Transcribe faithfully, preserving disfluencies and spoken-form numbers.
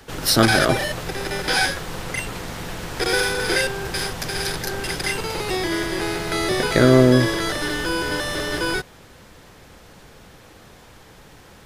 Somehow. There we go.